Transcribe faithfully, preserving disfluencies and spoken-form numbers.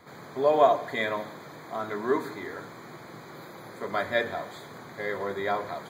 blowout panel on the roof here for my head house, okay, or the outhouse.